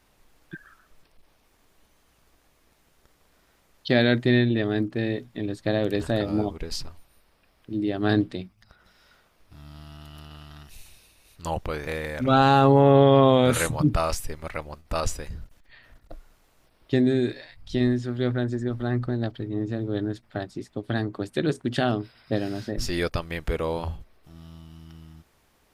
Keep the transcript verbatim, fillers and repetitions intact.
¿Qué valor tiene el diamante en la escala de En la dureza de escala de Mohs? dureza. El diamante. Mm, no puede ser. Me ¡Vamos! remontaste, me remontaste. ¿Quién, de- quién sufrió Francisco Franco en la presidencia del gobierno de Francisco Franco? Este lo he escuchado, pero no sé. Sí, yo también, pero... mm,